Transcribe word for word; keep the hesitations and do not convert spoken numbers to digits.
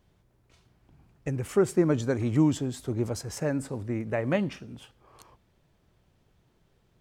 And the first image that he uses to give us a sense of the dimensions